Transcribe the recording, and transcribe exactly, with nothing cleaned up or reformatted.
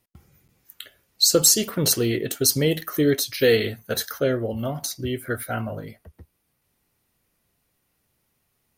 Subsequently, it was made clear to Jay that Claire will not leave her family.